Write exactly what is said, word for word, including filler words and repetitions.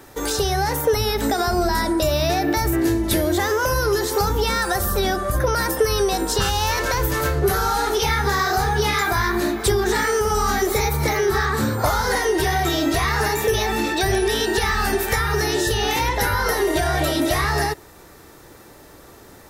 Пшила сливка лабедас, чужа мулыш лов'ява, срюк масний мечетас. Лов'ява, лов'ява, чужа мун сестенва, олем дьорі джала сміт, джон віджалом ставли щит, олем дьорі джала.